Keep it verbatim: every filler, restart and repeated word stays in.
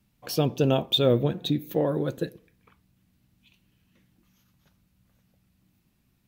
something up, so I went too far with it.